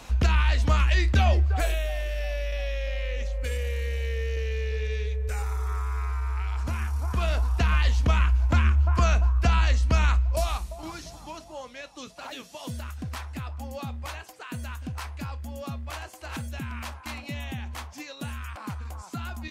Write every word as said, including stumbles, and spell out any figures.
Traz-me então, respeita. Fantasma, fantasma. Ó, oh, os bons momentos tá de volta. Acabou a palhaçada, acabou a palhaçada.